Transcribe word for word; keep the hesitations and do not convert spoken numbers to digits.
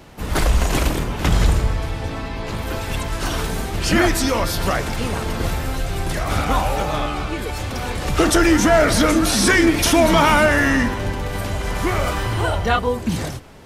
Meteor Strike! Het universum zingt voor mij! Double